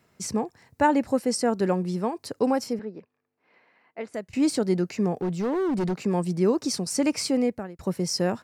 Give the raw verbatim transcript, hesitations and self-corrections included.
par les professeurs de langue vivante au mois de février. Elle s'appuie sur des documents audio ou des documents vidéo qui sont sélectionnés par les professeurs